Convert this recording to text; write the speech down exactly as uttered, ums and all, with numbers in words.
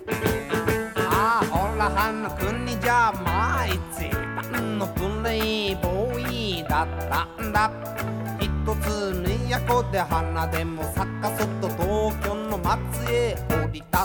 ああオラハの国じゃまあ一番のプレイボーイだったんだ。一つ都で花でも咲かそっと東京の松へ降りた